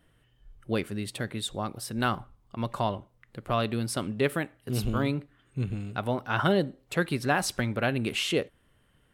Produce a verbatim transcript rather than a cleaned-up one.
wait for these turkeys to walk. I said, no, I'm going to call them. They're probably doing something different. It's mm-hmm. spring. Mm-hmm. I've only, I hunted turkeys last spring, but I didn't get shit.